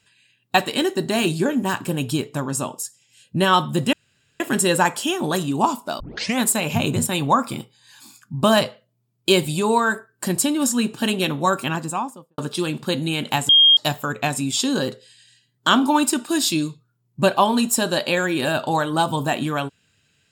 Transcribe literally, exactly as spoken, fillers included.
At the end of the day, you're not going to get the results. Now, the difference is I can lay you off though. I can say, hey, this ain't working. But if you're continuously putting in work, and I just also feel that you ain't putting in as much effort as you should, I'm going to push you, but only to the area or level that you're